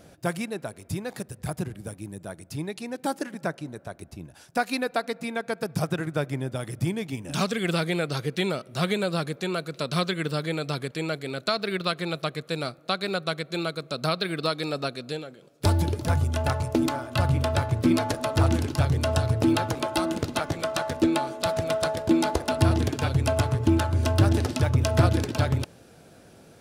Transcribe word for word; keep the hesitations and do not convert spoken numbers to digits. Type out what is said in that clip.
Tagine takitina kat thatri tagine takitina kina thatri takina takitina. Takina takitina kat thatri tagine takitina kina. Thatri tagina takitina. Tagina takitina kat thatri tagina takitina kina. Thatri tagina takitina. Takina takitina kat thatri tagina takitina kina. Thatri tagina takitina. Takina takitina kat thatri tagina takitina kina. Takina takitina. Takina takitina kat thatri tagina takitina. Thatri tagina. Thatri tagina.